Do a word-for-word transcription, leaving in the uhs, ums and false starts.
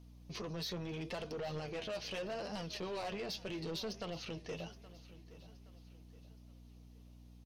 Informació militar durant la Guerra Freda en féu àrees perilloses de la frontera.